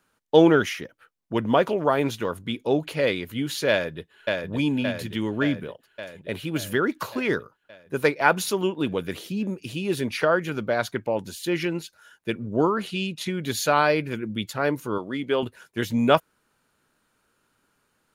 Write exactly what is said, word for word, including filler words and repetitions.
ownership. Would Michael Reinsdorf be okay if you said, we need to do a rebuild? And he was very clear that they absolutely would, that he he is in charge of the basketball decisions, that were he to decide that it would be time for a rebuild, there's nothing